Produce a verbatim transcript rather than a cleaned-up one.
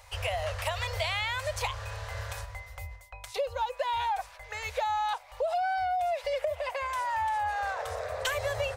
Coming down the track. She's right there! Mika! Woohoo! Yeah!